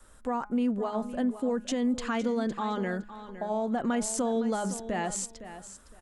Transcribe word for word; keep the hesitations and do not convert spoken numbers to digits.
brought me wealth and fortune, title and honor, all that my soul loves best.